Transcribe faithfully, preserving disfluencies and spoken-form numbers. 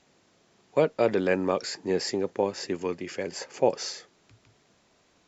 what are the landmarks near Singapore Civil Defence force